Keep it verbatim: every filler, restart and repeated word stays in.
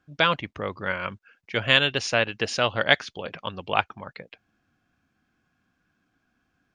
bounty program, Johanna decided to sell her exploit on the black market.